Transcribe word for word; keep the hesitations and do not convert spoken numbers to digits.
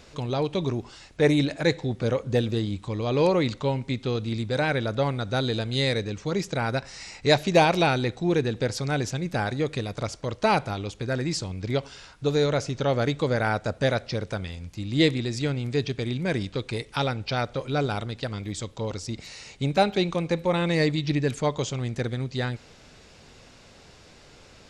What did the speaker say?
con l'autogru per il recupero del veicolo. A loro il compito di liberare la donna dalle lamiere del fuoristrada e affidarla alle cure del personale sanitario che l'ha trasportata all'ospedale di Sondrio, dove ora si trova ricoverata per accertamenti. Lievi lesioni invece per il marito, che ha lanciato l'allarme chiamando i soccorsi. Intanto in contemporanea i vigili del fuoco sono intervenuti anche